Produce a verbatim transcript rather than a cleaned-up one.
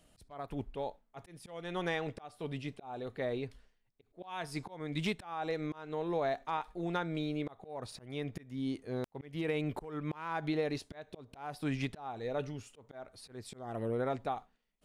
spara tutto. Attenzione, non è un tasto digitale, ok? È quasi come un digitale, ma non lo è. Ha una minima corsa, niente di, eh, come dire, incolmabile rispetto al tasto digitale. Era giusto per selezionarvelo. In realtà